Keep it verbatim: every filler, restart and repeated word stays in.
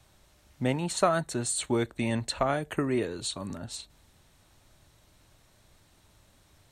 Many scientists work their entire careers on this.